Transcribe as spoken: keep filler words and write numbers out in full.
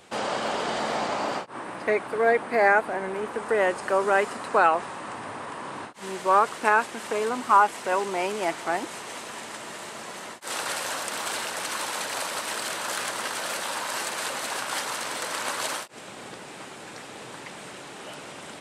Take the right path underneath the bridge, go right to twelve. And you walk past the Salem Hospital main entrance.